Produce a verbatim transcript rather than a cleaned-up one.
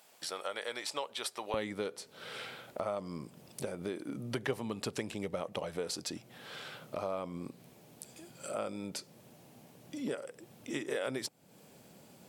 And, and it's not just the way that um, the, the government are thinking about diversity. Um, and, yeah, it, and it's